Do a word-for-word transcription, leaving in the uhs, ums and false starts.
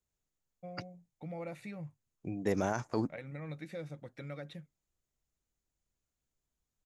¿Cómo, cómo habrá sido? De más, pa- Al menos noticias de esa cuestión no caché.